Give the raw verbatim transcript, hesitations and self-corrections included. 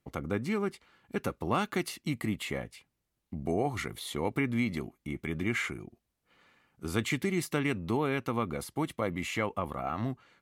Тогда делать — это плакать и кричать. Бог же все предвидел и предрешил. За четыреста лет до этого Господь пообещал Аврааму,